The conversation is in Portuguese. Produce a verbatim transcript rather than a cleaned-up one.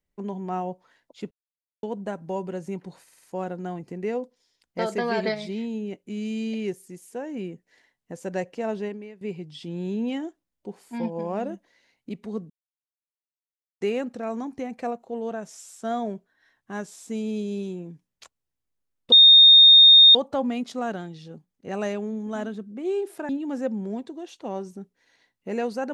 normal, tipo, toda abóborazinha por fora, não, entendeu? Essa é Toda laranja. verdinha. Isso, isso aí. Essa daqui, ela já é meio verdinha por fora Uhum. e por dentro ela não tem aquela coloração assim, totalmente laranja. Ela é um laranja bem fraquinho, mas é muito gostosa. Ela é usada